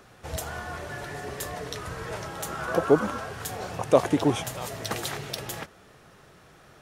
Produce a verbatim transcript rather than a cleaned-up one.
Hopp, hopp. Taktikus.